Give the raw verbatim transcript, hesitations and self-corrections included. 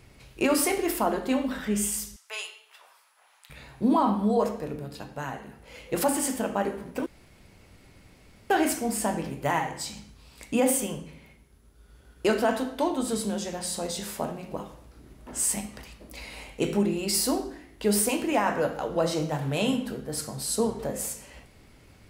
Eu sempre falo, eu tenho um respeito, um amor pelo meu trabalho. Eu faço esse trabalho com tanta responsabilidade. E assim, eu trato todos os meus girassóis de forma igual, sempre. E por isso que eu sempre abro o agendamento das consultas